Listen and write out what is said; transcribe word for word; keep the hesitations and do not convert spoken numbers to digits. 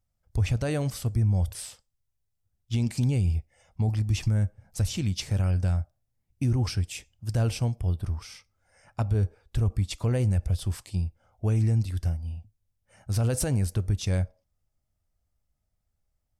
posiadają w sobie moc. Dzięki niej moglibyśmy zasilić Heralda i ruszyć w dalszą podróż, aby tropić kolejne placówki Weyland-Yutani. Zalecenie zdobycie